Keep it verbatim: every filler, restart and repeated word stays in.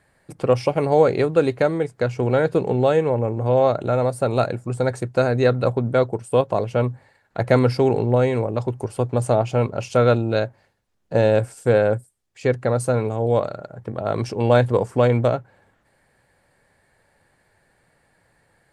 ترشح ان هو يفضل يكمل كشغلانة اونلاين، ولا ان هو لا انا مثلا لا الفلوس اللي انا كسبتها دي ابدا اخد بيها كورسات علشان اكمل شغل اونلاين، ولا اخد كورسات مثلا عشان اشتغل آه، في في شركة مثلا اللي هو تبقى مش اونلاين، تبقى اوفلاين بقى.